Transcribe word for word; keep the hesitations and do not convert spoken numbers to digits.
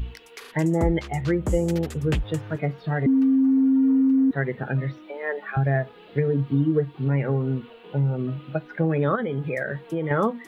And then everything was just like I started started to understand how to really be with my own, um, what's going on in here, you know?